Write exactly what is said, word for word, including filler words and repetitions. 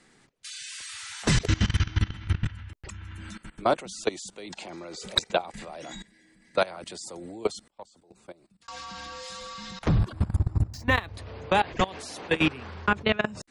Motorists see speed cameras as Darth Vader. They are just the worst possible thing. Snapped, but not speeding. I've never